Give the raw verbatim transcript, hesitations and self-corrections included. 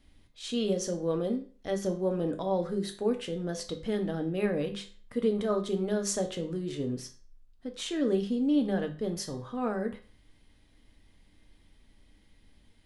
She, as a woman, as a woman all whose fortune must depend on marriage, could indulge in no such illusions. But surely he need not have been so hard.